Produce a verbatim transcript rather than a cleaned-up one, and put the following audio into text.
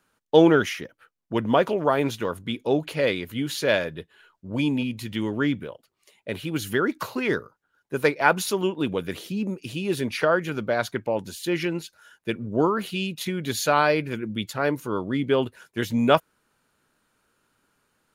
ownership, would Michael Reinsdorf be okay if you said, we need to do a rebuild? And he was very clear that they absolutely would, that he he is in charge of the basketball decisions, that were he to decide that it would be time for a rebuild, there's nothing